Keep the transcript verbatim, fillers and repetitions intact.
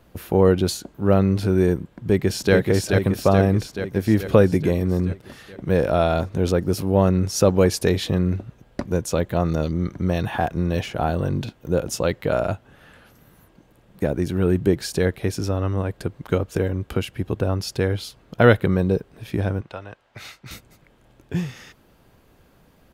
Four, just run to the biggest staircase biggest I can find. Staircase, if you've played the game, then uh, there's like this one subway station that's like on the Manhattan-ish island that's like uh, got these really big staircases on them. I like to go up there and push people downstairs. I recommend it if you haven't done it.